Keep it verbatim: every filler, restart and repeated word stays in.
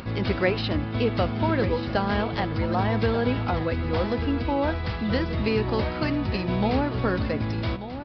integration. If affordable style and reliability are what you're looking for, this vehicle couldn't be more perfect.